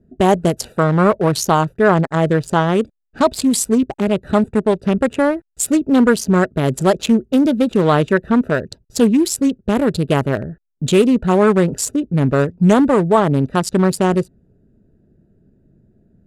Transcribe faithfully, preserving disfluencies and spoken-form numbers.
bed that's firmer or softer on either side, helps you sleep at a comfortable temperature. Sleep Number smart beds let you individualize your comfort, so you sleep better together. J D Power ranks Sleep Number number one in customer satisfaction.